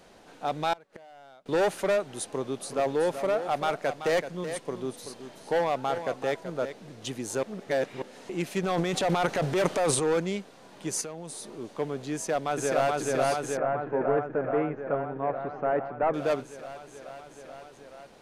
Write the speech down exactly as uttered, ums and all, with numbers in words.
a marca Lofra, dos produtos da Lofra, a marca Tecno, dos produtos com a marca Tecno, da divisão, e finalmente a marca Bertazzoni, que são, os, como eu disse, a Maserati, Maserati, Maserati, Maserati, também estão no nosso site w w w ponto